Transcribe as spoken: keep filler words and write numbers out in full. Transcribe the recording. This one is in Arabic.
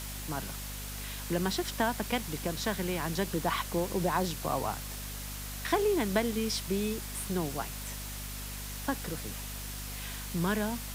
مرة، ولما شفتها فكرت بكم شغلة عن جد بضحكوا وبعجبوا أوقات. خلينا نبلش بسنو وايت. فكروا فيها. مرة